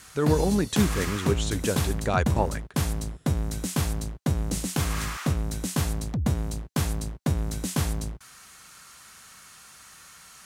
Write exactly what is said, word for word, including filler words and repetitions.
There were only two things which suggested Guy Pollock.